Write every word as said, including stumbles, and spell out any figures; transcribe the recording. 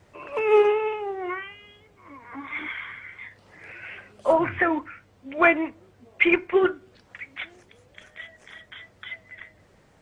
Also, when people